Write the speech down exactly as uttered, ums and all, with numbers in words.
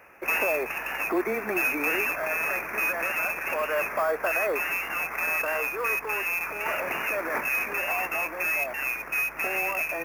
Okay. Good evening, Jerry. Uh, thank you very much for the five and eight. Uh, you report four and seven. You are November. four and